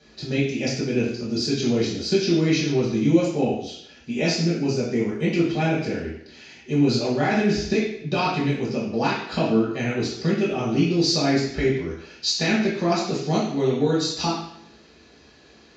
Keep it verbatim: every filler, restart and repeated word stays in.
to make the estimate of the situation. The situation was the U F Os. The estimate was that they were interplanetary. It was a rather thick document with a black cover, and it was printed on legal-sized paper, stamped across the front were the words top